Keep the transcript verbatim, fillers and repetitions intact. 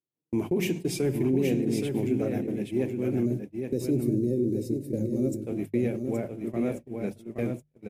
ومحوش التسعين في المية اللي مش موجود على البلديات، وإنما ثلاثين في المية اللي موجود في المناطق الريفية والقناة والسودان